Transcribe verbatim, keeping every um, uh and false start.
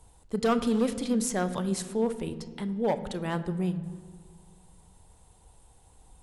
The donkey lifted himself on his forefeet and walked around the ring.